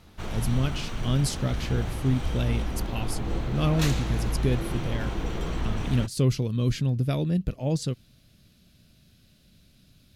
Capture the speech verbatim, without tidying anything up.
as much unstructured free play as possible, not only because it's good for their uh, you know social emotional development, but also